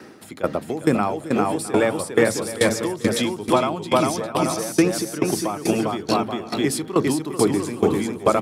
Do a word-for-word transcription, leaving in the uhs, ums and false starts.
Da Bovenal, Bovenal, você leva peças, peças, tipo, para onde quiser, sem se preocupar com o V. Esse produto foi desenvolvido para